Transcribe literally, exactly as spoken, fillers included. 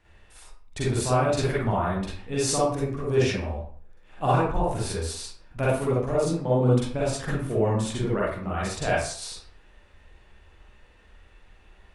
To the scientific mind is something provisional, a hypothesis that for the present moment best conforms to the recognized tests.